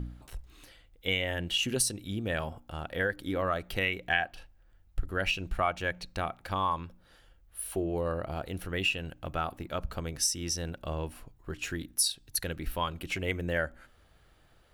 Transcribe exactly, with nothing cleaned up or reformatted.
and shoot us an email, uh, Erik, E R I K, at progression project dot com for uh, information about the upcoming season of retreats. It's going to be fun. Get your name in there.